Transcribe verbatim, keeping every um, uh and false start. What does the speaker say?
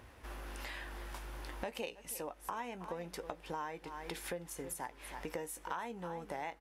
Okay, so I am going to apply the difference inside because I know that